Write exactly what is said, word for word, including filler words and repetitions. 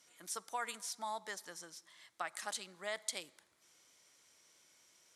in supporting small businesses by cutting red tape.